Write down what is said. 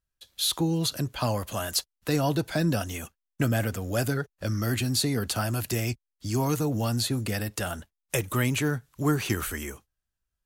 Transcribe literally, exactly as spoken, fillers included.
Schools and power plants, they all depend on you. No matter the weather, emergency, or time of day, you're the ones who get it done. At Grainger, we're here for you.